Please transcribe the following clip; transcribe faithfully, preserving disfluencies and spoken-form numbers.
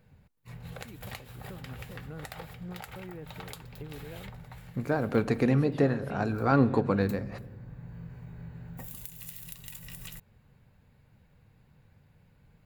Sí, pasa que yo no sé, no, no, no soy de ser seguridad. Claro, pero te querés meter sí, al banco, ponele.